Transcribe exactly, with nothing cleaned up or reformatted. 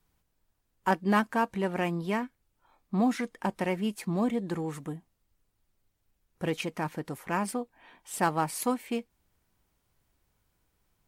Одна капля вранья может отравить море дружбы. Прочитав эту фразу, сова Софи